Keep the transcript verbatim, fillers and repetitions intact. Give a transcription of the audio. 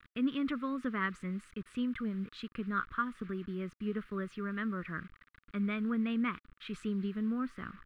In the intervals of absence, it seemed to him that she could not possibly be as beautiful as he remembered her, and then when they met, she seemed even more so.